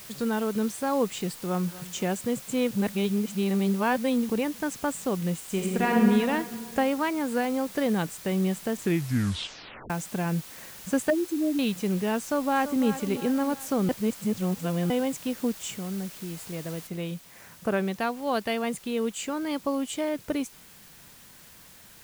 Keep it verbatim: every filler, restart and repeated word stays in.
международным сообществом, в частности, в международной конкурентоспособности стран мира, Тайвань занял тринадцатое место среди стран. Составители рейтинга особо отметили инновационность тайваньских ученых и исследователей. Кроме того, тайваньские ученые получают престиж